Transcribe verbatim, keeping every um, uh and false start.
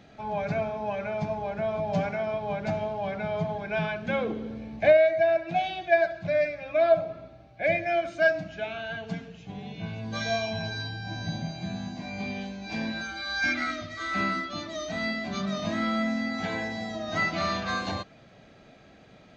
I know, I know, I know, I know, I know, I know, and I know. Hey, gotta leave that thing alone. Ain't no sunshine when she's gone.